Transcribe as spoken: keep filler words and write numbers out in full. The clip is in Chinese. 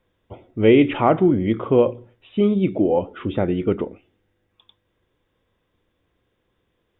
为茶茱萸科新翼果属下的一个种。